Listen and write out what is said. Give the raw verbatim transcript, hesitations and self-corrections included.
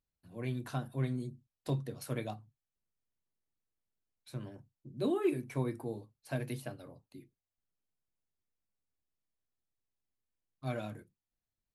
俺にかん、俺にとってはそれが、その、どういう教育をされてきたんだろうっていう。あるある。